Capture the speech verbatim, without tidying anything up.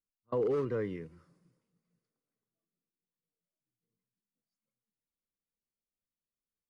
How old are you?